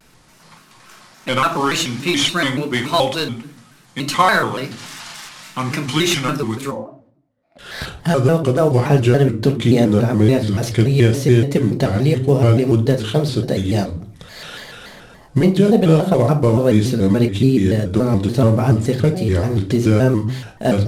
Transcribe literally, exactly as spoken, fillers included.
and Operation Peace Spring will be halted entirely on completion of the withdrawal. هذا قد أوضح الجانب التركي أن العمليات العسكرية سيتم تعليقها لمدة خمسة أيام. من جانب آخر عبر الرئيس الأمريكي دونالد ترامب عن ثقته عن التزام